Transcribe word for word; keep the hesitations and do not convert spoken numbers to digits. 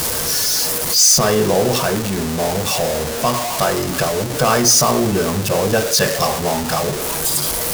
細佬喺元朗河北第九街收養咗一隻流浪狗